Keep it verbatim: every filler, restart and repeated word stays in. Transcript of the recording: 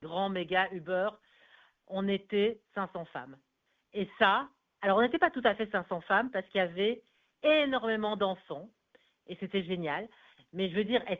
grand méga Uber, on était cinq cents femmes. Et ça, alors on n'était pas tout à fait cinq cents femmes parce qu'il y avait énormément d'enfants et c'était génial. Mais je veux dire, être